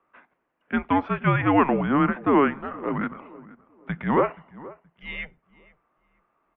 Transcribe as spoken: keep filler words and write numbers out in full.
Entonces yo dije, bueno, voy a ver esta vaina, a ver, ¿de qué va? Y